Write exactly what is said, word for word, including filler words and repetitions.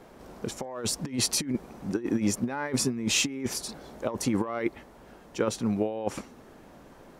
as far as these two, th these knives and these sheaths, L T Wright, Justin Wolf,